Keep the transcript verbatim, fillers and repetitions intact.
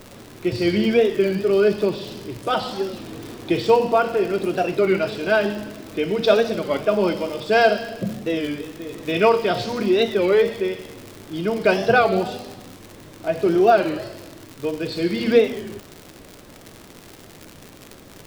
que se vive dentro de estos espacios, que son parte de nuestro territorio nacional, que muchas veces nos jactamos de conocer de, de, de norte a sur y de este a oeste, y nunca entramos a estos lugares donde se vive